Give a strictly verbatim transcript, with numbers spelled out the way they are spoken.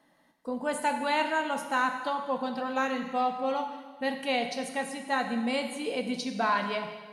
Con questa guerra lo Stato può controllare il popolo perché c'è scarsità di mezzi e di cibarie.